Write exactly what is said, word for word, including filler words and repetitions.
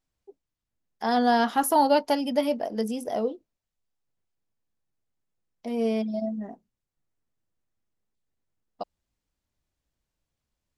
انا حاسه موضوع التلج ده هيبقى لذيذ قوي. إيه.